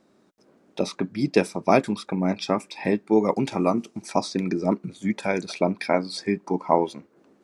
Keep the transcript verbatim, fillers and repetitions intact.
Das Gebiet der Verwaltungsgemeinschaft Heldburger Unterland umfasst den gesamten Südteil des Landkreises Hildburghausen.